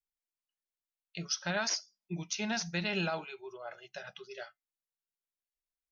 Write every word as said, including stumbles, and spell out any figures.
Euskaraz gutxienez bere lau liburu argitaratu dira.